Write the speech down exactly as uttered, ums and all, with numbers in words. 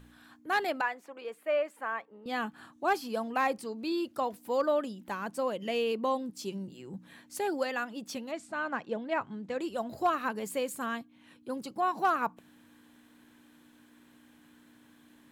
咱的万斯利的洗衫液啊，我是用来自美国佛罗里达州的柠檬精油。说有的人伊穿的衫啊，用了毋着你用化学的洗衫，用一寡化学